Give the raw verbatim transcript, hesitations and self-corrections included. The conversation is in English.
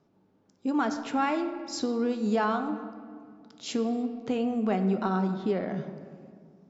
You must try Suriyang Chung Ting when you are here.